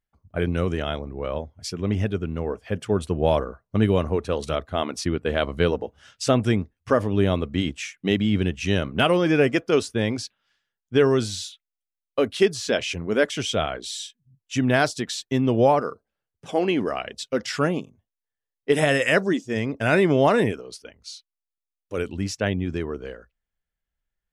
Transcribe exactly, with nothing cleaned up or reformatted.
I didn't know the island well. I said, let me head to the north, head towards the water. Let me go on hotels dot com and see what they have available. Something preferably on the beach, maybe even a gym. Not only did I get those things, there was a kids session with exercise, gymnastics in the water, pony rides, a train. It had everything, and I didn't even want any of those things. But at least I knew they were there.